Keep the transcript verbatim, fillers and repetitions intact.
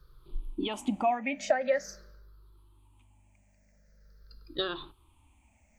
Just garbage, I guess. Yeah.